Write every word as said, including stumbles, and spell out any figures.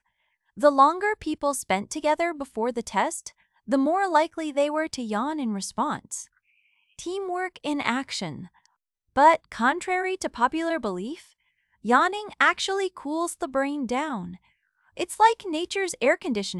The longer people spent together before the test, the more likely they were to yawn in response. Teamwork in action. But contrary to popular belief, yawning actually cools the brain down. It's like nature's air conditioner.